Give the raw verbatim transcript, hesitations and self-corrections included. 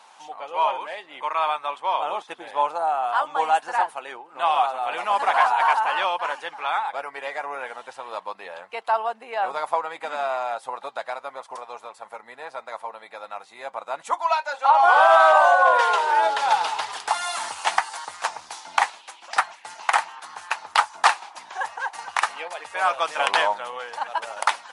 Mocador vermell. Corre davant dels bous. Bueno, els típics bous volats de Sant Feliu. No, a Sant Feliu no, però a Castelló, per exemple. Bueno, Mireia Carbonera, que no t'he saludat, bon dia, eh? Què tal, bon dia? Heu d'agafar una mica de... Sobretot, de cara també als corredors dels Sanfermines, han d'agafar una mica d'energia, per tant, xocolata, jo! Jo vaig fer el contratemps, avui.